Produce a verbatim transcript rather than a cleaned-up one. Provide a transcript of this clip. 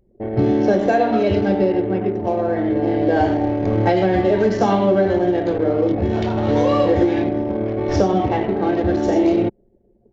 So I sat on the edge of my bed with my guitar, and, and uh, I learned every song Loretta Lynn ever wrote, every song Patsy Cline ever sang.